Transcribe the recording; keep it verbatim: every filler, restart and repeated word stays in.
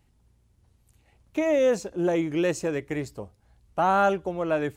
¿Qué es la Iglesia de Cristo? Tal como la define